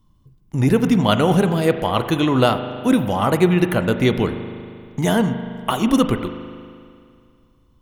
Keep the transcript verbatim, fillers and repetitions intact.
നിരവധി മനോഹരമായ പാർക്കുകളുള്ള ഒരു വാടക വീട് കണ്ടെത്തിയപ്പോൾ ഞാൻ അത്ഭുതപ്പെട്ടു.